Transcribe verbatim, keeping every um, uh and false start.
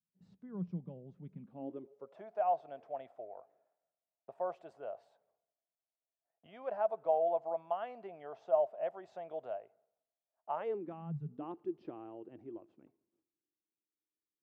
spiritual goals, we can call them, for two thousand twenty-four. The first is this. You would have a goal of reminding yourself every single day, I am God's adopted child and He loves me.